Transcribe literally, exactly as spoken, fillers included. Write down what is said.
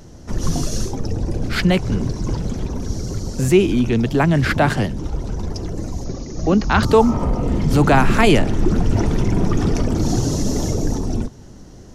Schnecken, Seeigel mit langen Stacheln und Achtung, sogar Haie.